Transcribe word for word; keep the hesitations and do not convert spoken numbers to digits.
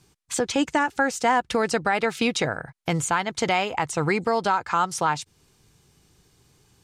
So take that first step towards a brighter future and sign up today at Cerebral.com slash